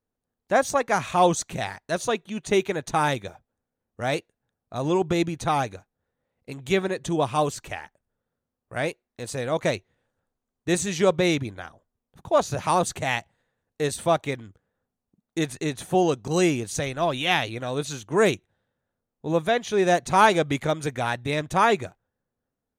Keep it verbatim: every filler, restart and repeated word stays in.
That's like a house cat. That's like you taking a tiger, right? A little baby tiger, and giving it to a house cat, right? And saying, okay, this is your baby now. Of course, the house cat is fucking, it's it's full of glee. It's saying, oh, yeah, you know, this is great. Well, eventually that tiger becomes a goddamn tiger.